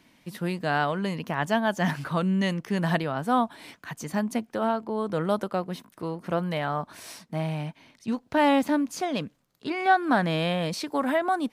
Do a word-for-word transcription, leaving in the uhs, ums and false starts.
저희가 얼른 이렇게 아장아장 걷는 그 날이 와서 같이 산책도 하고 놀러도 가고 싶고 그렇네요. 네, 육팔삼칠님. 일 년 만에 시골 할머니